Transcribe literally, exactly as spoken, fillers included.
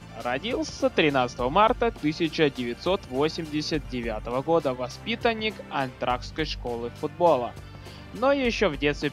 Родился тринадцатого марта тысяча девятьсот восемьдесят девятого года, воспитанник Айнтрахтской школы футбола. Но еще в детстве